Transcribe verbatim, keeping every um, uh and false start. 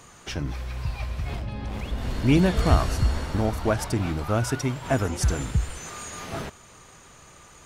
Nina Kraus, Northwestern University, Evanston.